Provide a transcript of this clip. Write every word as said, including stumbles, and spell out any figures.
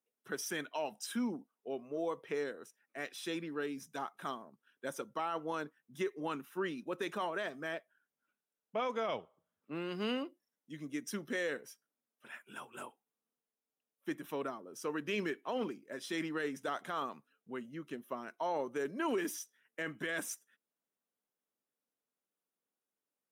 percent off two or more pairs at shady rays dot com. That's a buy one, get one free. What they call that, Matt? BOGO. Mm-hmm. You can get two pairs for that low, low fifty-four dollars. So redeem it only at shady rays dot com, where you can find all their newest and best